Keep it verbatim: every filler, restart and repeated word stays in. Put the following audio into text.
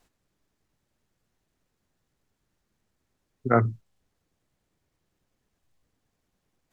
Claro.